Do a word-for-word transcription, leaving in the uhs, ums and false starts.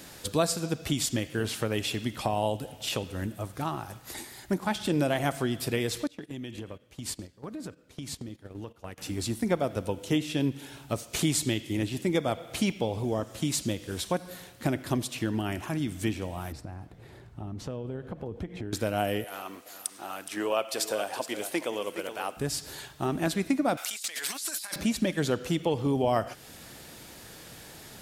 Blessed are the peacemakers, for they should be called children of God. And the question that I have for you today is, what's your image of a peacemaker? What does a peacemaker look like to you? As you think about the vocation of peacemaking, as you think about people who are peacemakers, what kind of comes to your mind? How do you visualize that? Um, so there are a couple of pictures that I um, uh, drew up just to help you to think a little bit about this. Um, as we think about peacemakers, most of the time peacemakers are people who are